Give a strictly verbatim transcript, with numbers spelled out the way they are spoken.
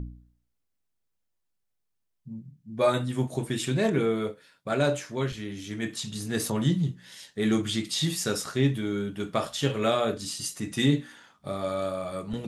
Bah, niveau professionnel, euh, bah là, tu vois, j'ai, j'ai mes petits business en ligne et l'objectif, ça serait de, de partir là d'ici cet été, euh,